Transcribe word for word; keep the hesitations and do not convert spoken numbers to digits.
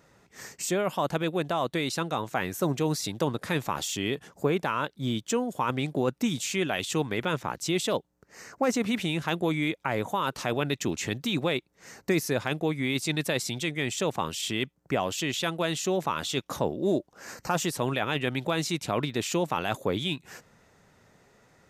十二号，他被问到对香港反送中行动的看法时，回答以中华民国地区来说没办法接受。外界批评韩国瑜矮化台湾的主权地位，对此韩国瑜今天在行政院受访时表示，相关说法是口误，他是从两岸人民关系条例的说法来回应。